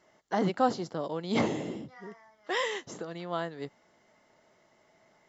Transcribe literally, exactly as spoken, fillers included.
as in cause she's the only she's the only one with